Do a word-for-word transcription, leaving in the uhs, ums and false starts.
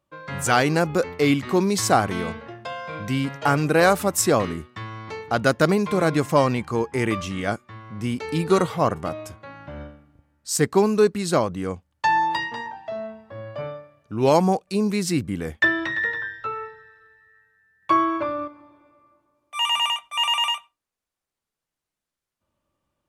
Zainab e il commissario di Andrea Fazioli. Adattamento radiofonico e regia di Igor Horvat. Secondo episodio. L'uomo invisibile.